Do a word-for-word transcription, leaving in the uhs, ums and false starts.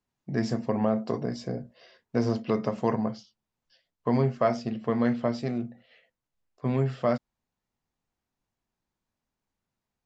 de ese formato, de ese, de esas plataformas. Fue muy fácil, fue muy fácil, fue muy fácil.